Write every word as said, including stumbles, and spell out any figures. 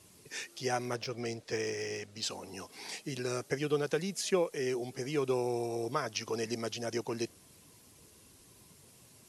chi ha maggiormente bisogno. Il periodo natalizio è un periodo magico nell'immaginario collettivo.